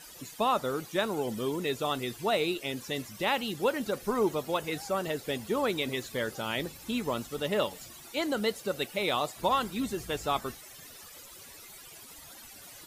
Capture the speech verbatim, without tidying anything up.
His father, General Moon, is on his way, and since Daddy wouldn't approve of what his son has been doing in his spare time, he runs for the hills. In the midst of the chaos, Bond uses this opportunity